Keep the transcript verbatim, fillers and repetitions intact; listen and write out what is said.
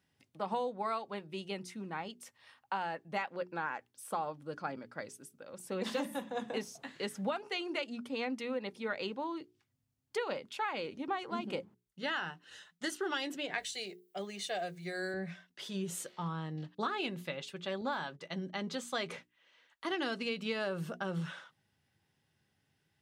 The whole world went vegan tonight. Uh, that would not solve the climate crisis, though. So it's just it's it's one thing that you can do, and if you're able, do it. Try it. You might like mm-hmm. it. Yeah. This reminds me, actually, Alicia, of your piece on lionfish, which I loved, and and just like I don't know, the idea of of